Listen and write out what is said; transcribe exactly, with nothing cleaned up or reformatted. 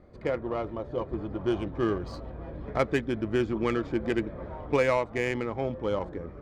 Categorize myself as a division purist. I think the division winner should get a playoff game and a home playoff game.